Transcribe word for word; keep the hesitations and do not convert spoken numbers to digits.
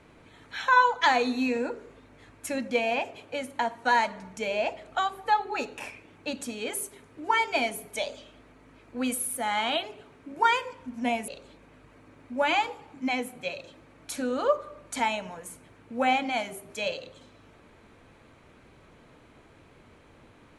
How are you? Today is a third day of the week. It is Wednesday. We sign Wednesday. Wednesday. Two times Wednesday.